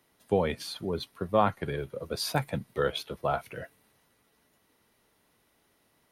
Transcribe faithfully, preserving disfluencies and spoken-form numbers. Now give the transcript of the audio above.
His voice was provocative of a second burst of laughter.